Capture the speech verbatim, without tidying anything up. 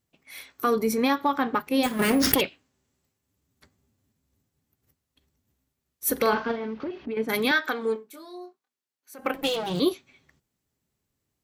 Kalau di sini aku akan pakai yang landscape. Setelah kalian klik, biasanya akan muncul seperti ini.